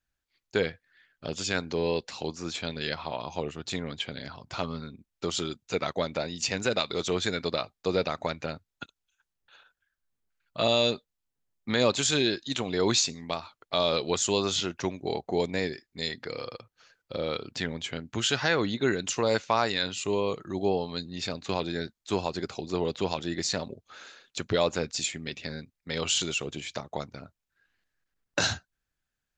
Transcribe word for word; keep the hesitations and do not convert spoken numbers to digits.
对，呃，之前很多投资圈的也好啊，或者说金融圈的也好，他们都是在打掼蛋，以前在打德州，现在都打都在打掼蛋。呃，没有，就是一种流行吧。呃，我说的是中国国内那个呃金融圈，不是还有一个人出来发言说，如果我们你想做好这件做好这个投资或者做好这一个项目，就不要再继续每天没有事的时候就去打掼蛋。